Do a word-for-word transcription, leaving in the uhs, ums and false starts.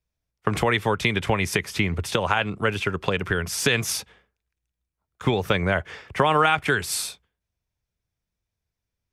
from twenty fourteen to twenty sixteen, but still hadn't registered a plate appearance since. Cool thing there. Toronto Raptors